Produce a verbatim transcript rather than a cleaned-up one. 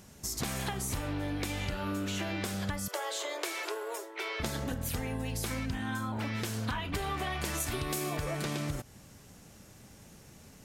I swim in the ocean, I splash in the pool, but three weeks from now I go back to school.